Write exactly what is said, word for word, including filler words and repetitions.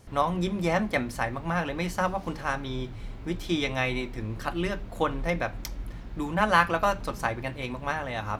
น้องยิ้มแย้มแจ่มใสมากๆเลยไม่ทราบว่าคุณทามีวิธียังไงถึงคัดเลือกคนให้แบบดูน่ารักแล้วก็สดใสเป็นกันเองมากๆเลยครับ